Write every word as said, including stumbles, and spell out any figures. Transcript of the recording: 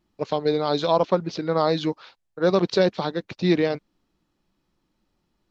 اعرف اعمل اللي انا عايزه، اعرف البس اللي انا عايزه. الرياضه بتساعد في حاجات كتير يعني.